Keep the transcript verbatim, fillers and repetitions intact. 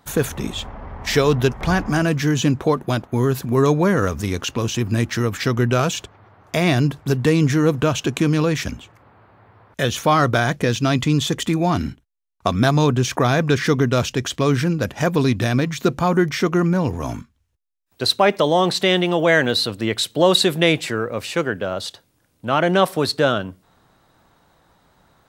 fifties showed that plant managers in Port Wentworth were aware of the explosive nature of sugar dust and the danger of dust accumulations. As far back as nineteen sixty-one, a memo described a sugar dust explosion that heavily damaged the powdered sugar mill room. Despite the long-standing awareness of the explosive nature of sugar dust, not enough was done.